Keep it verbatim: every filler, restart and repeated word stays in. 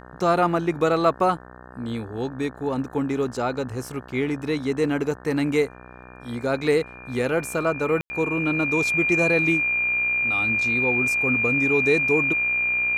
ತಾರಾಮ್ ಅಲ್ಲಿಗ್ ಬರಲ್ಲಪ್ಪ. ನೀವ್ ಹೋಗ್ಬೇಕು ಅಂದ್ಕೊಂಡಿರೋ ಜಾಗದ್ ಹೆಸ್ರು ಕೇಳಿದ್ರೆ ಎದೆ ನಡ್ಗತ್ತೆ ನಂಗೆ. ಈಗಾಗ್ಲೇ ಎರಡ್ ಸಲ ದರೋಡೆಕೋರ್ರು ನನ್ನ ದೋಚ್ಬಿಟಿದಾರೆ ಅಲ್ಲಿ. ನಾನ್ ಜೀವ ಉಳ್ಸ್ಕೊಂಡ್ ಬಂದಿರೋದೇ ದೊಡ್ಡ್